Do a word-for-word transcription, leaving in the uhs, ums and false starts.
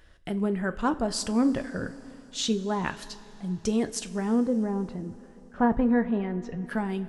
And when her papa stormed at her, she laughed and danced round and round him, clapping her hands and crying,